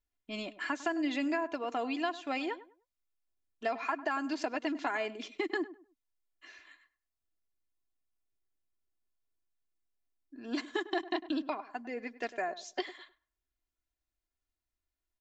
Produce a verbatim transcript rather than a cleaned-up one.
يعني حاسة ان جينجا هتبقى طويلة شوية لو حد عنده ثبات انفعالي. لو حد ايديه بترتعش.